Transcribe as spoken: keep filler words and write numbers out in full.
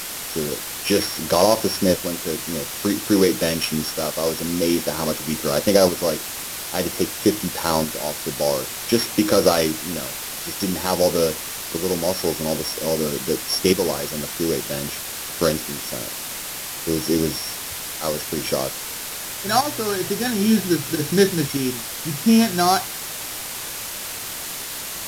to just got off the Smith, went to, you know, free, free weight bench and stuff. I was amazed at how much weaker. I think I was like, I had to take fifty pounds off the bar just because I, you know, just didn't have all the, the little muscles and all the all the that stabilize on the free weight bench, for instance. Uh, it was, it was, I was pretty shocked. And also, if you're going to use the, the Smith machine, you can't not